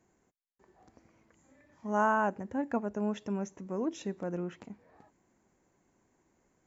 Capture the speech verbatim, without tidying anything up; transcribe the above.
ладно только потому что мы с тобой лучшие подружки